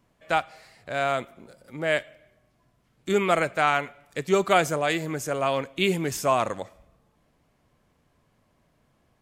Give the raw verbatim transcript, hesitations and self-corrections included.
että me ymmärretään, että jokaisella ihmisellä on ihmisarvo.